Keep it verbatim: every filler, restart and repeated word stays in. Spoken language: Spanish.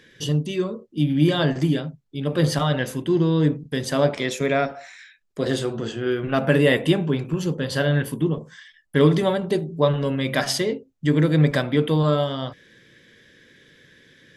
sentido y vivía al día y no pensaba en el futuro y pensaba que eso era, pues eso, pues eh, una pérdida de tiempo, incluso pensar en el futuro. Pero últimamente cuando me casé, yo creo que me cambió toda